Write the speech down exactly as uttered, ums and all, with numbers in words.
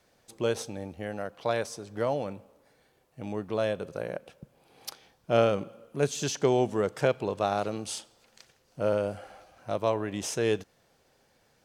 Blessing in here, and our class is growing, and we're glad of that. Uh, let's just go over a couple of items. Uh, I've already said